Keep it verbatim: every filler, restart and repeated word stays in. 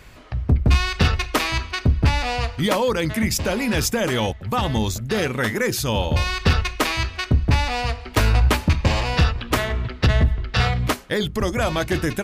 Y ahora en Cristalina Estéreo, vamos de regreso. El programa que te trae